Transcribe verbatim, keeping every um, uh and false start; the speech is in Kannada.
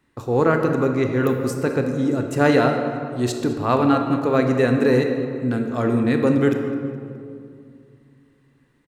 ಹೋರಾಟದ ಬಗ್ಗೆ ಹೇಳೋ ಪುಸ್ತಕದ ಈ ಅಧ್ಯಾಯ ಎಷ್ಟು ಭಾವನಾತ್ಮಕವಾಗಿದೆ ಅಂದ್ರೆ ನಂಗ್ ಅಳುನೇ ಬಂದ್ಬಿಡ್ತು.